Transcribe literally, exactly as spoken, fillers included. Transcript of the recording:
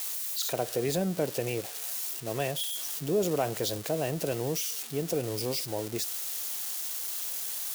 Es caracteritzen per tenir, només, dues branques en cada entrenús i entrenusos molt distants.